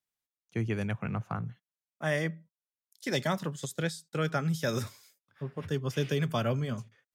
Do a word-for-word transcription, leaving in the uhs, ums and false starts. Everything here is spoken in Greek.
Και όχι, δεν έχουν να φάνε. Ε, κοίτα, και ο άνθρωπος στο στρες τρώει τα νύχια του. Οπότε υποθέτω είναι παρόμοιο.